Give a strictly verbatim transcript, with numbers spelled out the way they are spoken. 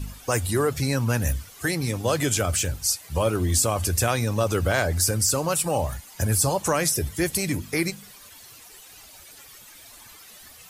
like European linen, premium luggage options, buttery soft Italian leather bags, and so much more. And it's all priced at fifty to eighty